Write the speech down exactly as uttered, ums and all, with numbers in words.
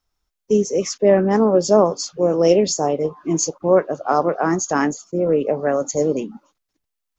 These experimental results were later cited in support of Albert Einstein's theory of relativity.